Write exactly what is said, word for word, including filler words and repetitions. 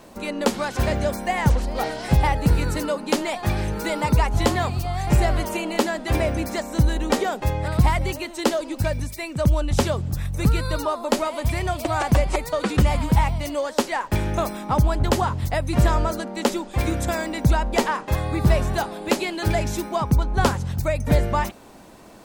In the rush, cause your style was flush. Had to get to know your neck, then I got your number. seventeen and under, maybe just a little younger. Had to get to know you cause there's things I wanna show you. Forget them other brothers and those lines that they told you, now you acting all shy. Huh, I wonder why. Every time I looked at you, you turned and dropped your eye. We faced up, begin to lace you up with lines. Fragrance by